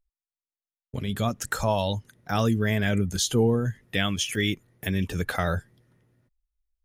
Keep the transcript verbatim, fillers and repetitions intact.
When he got the call, Ali ran out of the store, down the street, and into the car.